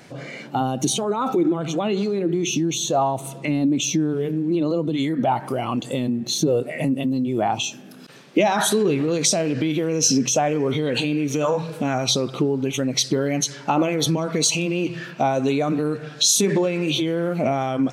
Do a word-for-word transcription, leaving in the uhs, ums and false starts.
Uh, to start off with, Marcus, why don't you introduce yourself and make sure, you know, a little bit of your background, and so, and, and then you, Ash. Yeah, absolutely. Really excited to be here. This is exciting. We're here at Haneyville, uh, so cool, different experience. Uh, my name is Marcus Haney, uh, the younger sibling here. Um,